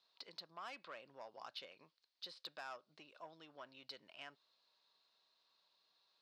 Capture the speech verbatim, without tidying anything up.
into my brain while watching. Just about the only one you didn't answer.